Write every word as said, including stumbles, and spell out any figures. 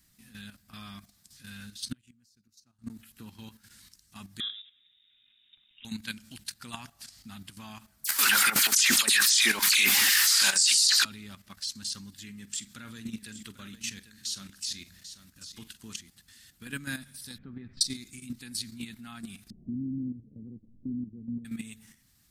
a snažíme se dosáhnout toho, aby ten odklad na dva po případě tři roky získali a pak jsme samozřejmě připraveni tento balíček sankcí podpořit. Vedeme v této věci i intenzivní jednání s jinými evropskými zeměmi,